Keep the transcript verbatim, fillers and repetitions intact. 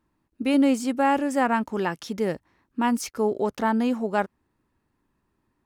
बे नैजिबा रोजा रांखौ लाखिदो, मानसिखौ अत्रानै हगार